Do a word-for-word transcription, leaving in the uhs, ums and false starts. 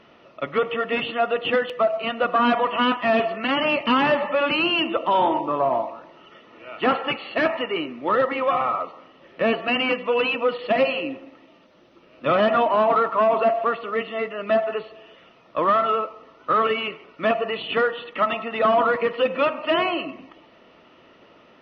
a good tradition of the church, but in the Bible time, as many as believed on the Lord. Yeah. Just accepted Him wherever He was. As many as believed was saved. They had no altar calls. That first originated in the Methodist, around the early Methodist church coming to the altar. It's a good thing.